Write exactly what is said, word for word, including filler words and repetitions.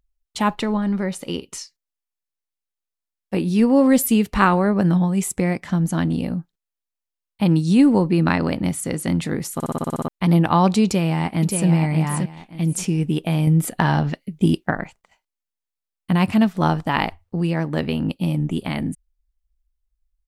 Chapter one, verse eight. But you will receive power when the Holy Spirit comes on you, and you will be my witnesses in Jerusalem and in all Judea and Judea Samaria and, Samaria and to the ends of the earth. And I kind of love that we are living in the ends.